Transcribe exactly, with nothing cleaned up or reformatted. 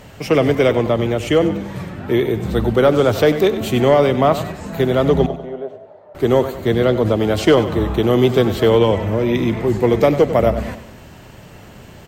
No solamente la contaminación, eh, recuperando el aceite, sino además generando combustibles que no generan contaminación, que, que no emiten C O dos, ¿no? Y, y, y por lo tanto para...